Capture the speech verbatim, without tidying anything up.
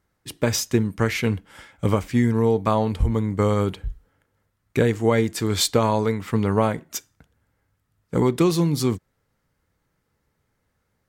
its best impression of a funeral-bound hummingbird, gave way to a starling from the right. There were dozens of